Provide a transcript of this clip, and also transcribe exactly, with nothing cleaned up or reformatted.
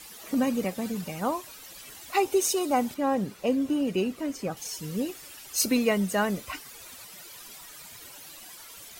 그만이라고 하는데요. 화이트 씨의 남편 앤디 레이턴스 역시 십일 년 전